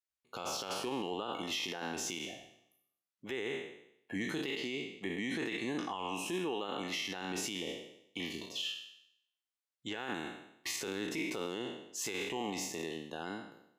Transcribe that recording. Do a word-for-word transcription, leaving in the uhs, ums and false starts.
kastrasyonla olan ilişkilenmesiyle ve büyük öteki ve büyük ötekinin arzusuyla olan ilişkilenmesiyle ilgilidir. Yani psikanalitik tanı semptom listelerinden